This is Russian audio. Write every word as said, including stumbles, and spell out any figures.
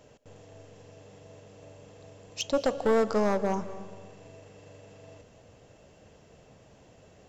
Что такое голова?